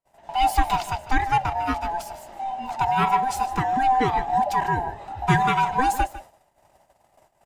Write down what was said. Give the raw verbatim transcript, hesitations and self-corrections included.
Paso del sector de terminal de buses. Terminal de buses de Green Valley, mucho robo. De una vergüenza.